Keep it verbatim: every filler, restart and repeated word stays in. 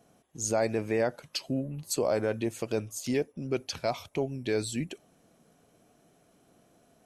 Seine Werke trugen zu einer differenzierten Betrachtung der Südostasiatischen